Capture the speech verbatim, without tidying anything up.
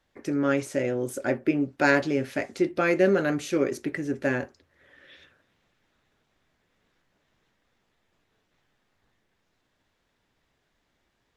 in my sales. I've been badly affected by them, and I'm sure it's because of that.